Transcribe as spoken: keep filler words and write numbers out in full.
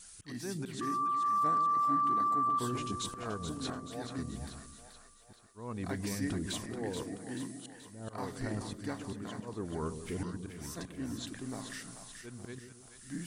Les ennemis vingt rue de la Convention organique. Ronnie began to explore narrow passages to his other work. cinq minutes de marche.